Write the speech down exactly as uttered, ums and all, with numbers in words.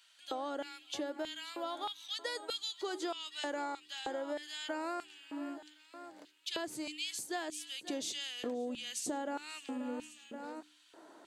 دارم چه برم آقا خودت بگو کجا برم در بدرم کسی نیست دست بکشه روی سرم